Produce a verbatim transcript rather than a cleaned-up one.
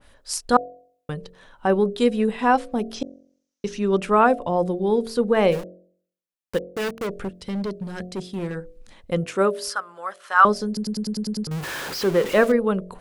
Stop a moment. I will give you half my kingdom if you will drive all the wolves away. But Jericho pretended not to hear, and drove some more thousands, so that everyone